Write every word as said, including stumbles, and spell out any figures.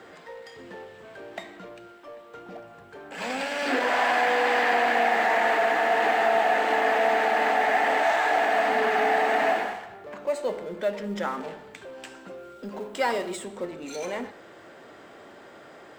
A questo punto aggiungiamo un cucchiaio di succo di limone,